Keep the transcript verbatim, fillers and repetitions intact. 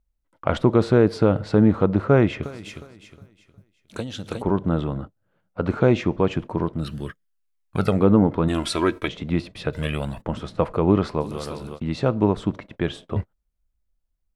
А что касается самих отдыхающих, конечно, это курортная зона. Отдыхающие уплачивают курортный сбор. В этом году мы планируем собрать почти двести пятьдесят миллионов, потому что ставка выросла в два раза. пятьдесят было в сутки, теперь сто.